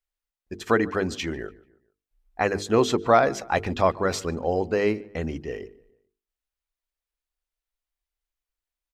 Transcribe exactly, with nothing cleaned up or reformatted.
It's Freddie Prinze Junior And it's no surprise I can talk wrestling all day, any day.